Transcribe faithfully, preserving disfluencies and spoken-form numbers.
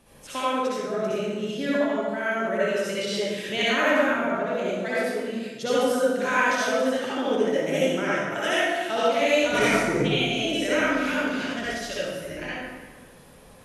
Talk to your identity here on Crown Radio Station. Man, I am my brother and gracefully Joseph God Joseph. Come on with the name, my brother. Okay? Um, and he said, I'm, I'm, I'm chosen.